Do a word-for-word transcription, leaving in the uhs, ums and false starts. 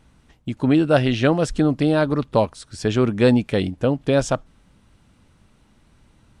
e comida da região, mas que não tenha agrotóxico, seja orgânica aí. Então tem essa